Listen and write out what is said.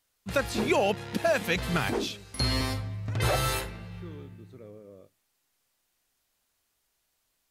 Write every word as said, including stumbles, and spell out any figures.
That's your perfect match.